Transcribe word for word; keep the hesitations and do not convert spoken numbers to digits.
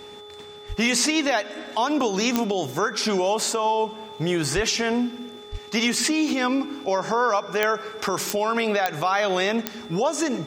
Do you see that unbelievable virtuoso musician? Did you see him or her up there performing that violin? Wasn't